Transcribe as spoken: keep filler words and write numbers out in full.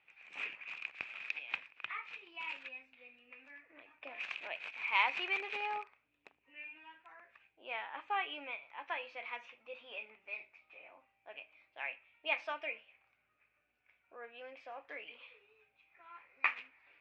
Yeah. Actually, yeah, he has been, remember? Oh my gosh. Wait, has he been to jail? Remember that part? Yeah, I thought you meant, I thought you said, has he, did he invent jail? Okay, sorry. Yeah, Saw three. We're reviewing Saw three.